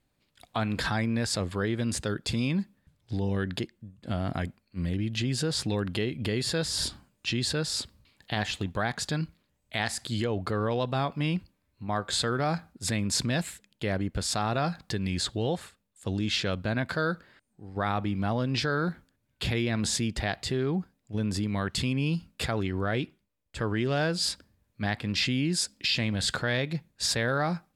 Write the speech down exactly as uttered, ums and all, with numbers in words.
Unkindness of Ravens thirteen. Lord, uh, I, maybe Jesus. Lord Ga- Gasus. Jesus. Ashley Braxton. Ask Yo Girl About Me. Mark Serta. Zane Smith. Gabby Posada. Denise Wolf. Felicia Beneker. Robbie Mellinger. K M C Tattoo. Lindsay Martini. Kelly Wright. Toriles. Mac and Cheese. Seamus Craig. Sarah.